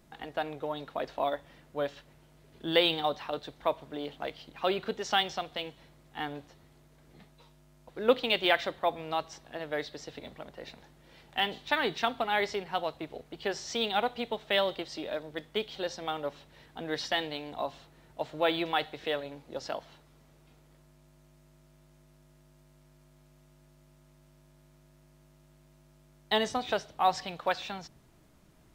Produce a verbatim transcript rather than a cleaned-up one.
and then going quite far with laying out how to properly, like how you could design something and looking at the actual problem, not at a very specific implementation. And generally jump on I R C and help out people, because seeing other people fail gives you a ridiculous amount of understanding of, of where you might be failing yourself. And it's not just asking questions.